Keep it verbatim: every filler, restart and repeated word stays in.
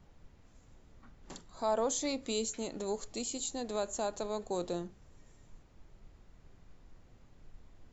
хорошие песни двух тысячно двадцатого года